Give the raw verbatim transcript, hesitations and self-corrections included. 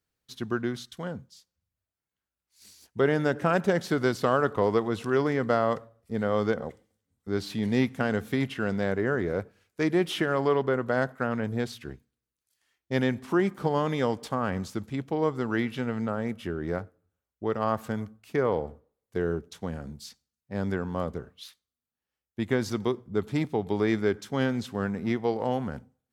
to produce twins. But in the context of this article that was really about, you know, the, this unique kind of feature in that area, they did share a little bit of background and history. And in pre-colonial times, the people of the region of Nigeria would often kill their twins and their mothers because the, the people believed that twins were an evil omen